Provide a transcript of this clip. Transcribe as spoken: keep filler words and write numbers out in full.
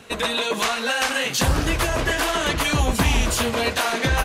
दिल वाला रे जल्दी करते हाँ क्यों बीच में टांगा